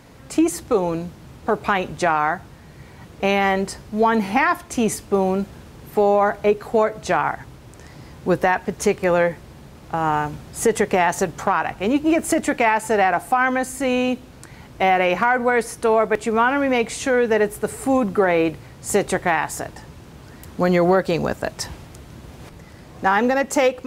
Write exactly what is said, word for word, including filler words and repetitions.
teaspoon per pint jar and one half teaspoon for a quart jar with that particular uh, citric acid product. And you can get citric acid at a pharmacy, at a hardware store, but you want to make sure that it's the food grade citric acid when you're working with it. Now I'm going to take